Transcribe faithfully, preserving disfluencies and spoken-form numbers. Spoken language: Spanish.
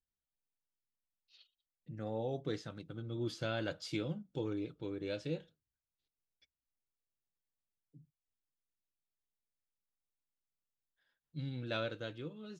No, pues a mí también me gusta la acción, podría, podría ser. Mm, la verdad, yo